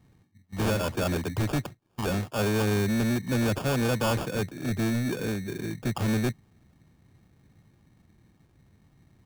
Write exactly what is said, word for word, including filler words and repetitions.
det der, der er med det pæsigt. Ja, og, øh, men, men jeg tror netop også, at det, øh, det kommer lidt